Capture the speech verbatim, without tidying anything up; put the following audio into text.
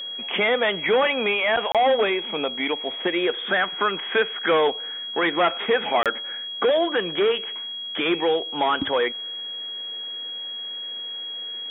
Kim, and joining me, as always, from the beautiful city of San Francisco, where he's left his heart, Golden Gate, Gabriel Montoya.